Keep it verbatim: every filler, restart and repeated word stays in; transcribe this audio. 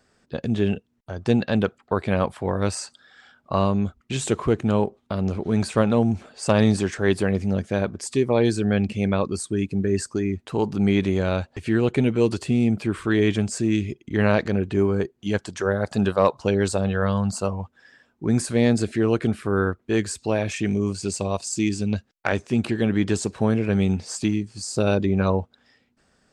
the engine uh, didn't end up working out for us. Um, just a quick note on the Wings front, no signings or trades or anything like that, but Steve Yzerman came out this week and basically told the media, if you're looking to build a team through free agency, you're not going to do it. You have to draft and develop players on your own. So Wings fans, if you're looking for big splashy moves this offseason, I think you're going to be disappointed. I mean, Steve said, you know,